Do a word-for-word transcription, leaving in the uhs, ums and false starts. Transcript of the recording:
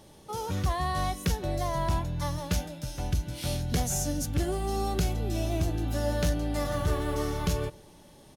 Lessons blooming in the night.